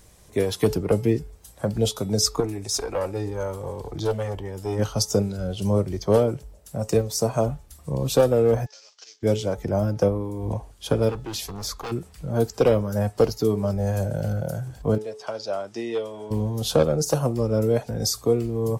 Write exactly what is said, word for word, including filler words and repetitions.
ايش كتب ربي. نحب نشكر الناس كل اللي سألوا عليا والجماهير الرياضية خاصة جمهور الإتوال، نعطيهم الصحة وإن شاء الله الواحد يرجع كالعادة وإن شاء الله ربي يشفي الناس الكل. هيك ترى معناها برتو معناها ولات حاجة عادية وإن شاء الله نستحمل الله لأرواحنا الناس الكل